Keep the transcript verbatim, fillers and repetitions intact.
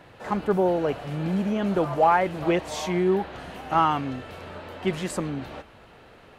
Comfortable, like medium to wide width shoe. Um, gives you some